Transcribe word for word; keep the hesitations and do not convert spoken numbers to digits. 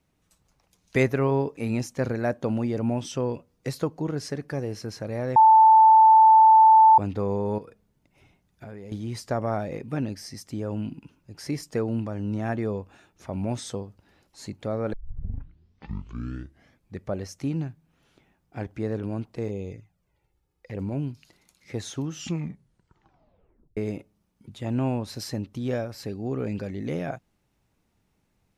Pedro, en este relato muy hermoso, esto ocurre cerca de Cesarea de cuando allí estaba, eh, bueno, existía un, existe un balneario famoso situado al de, de Palestina, al pie del monte Hermón. Jesús eh, ya no se sentía seguro en Galilea.